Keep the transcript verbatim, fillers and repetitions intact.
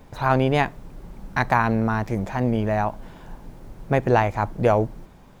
คราวนี้เนี่ยอาการมาถึงขั้นนี้แล้วไม่เป็นไรครับเดี๋ยว